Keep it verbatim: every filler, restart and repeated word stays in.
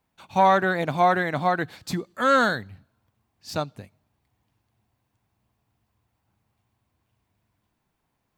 harder and harder and harder to earn something.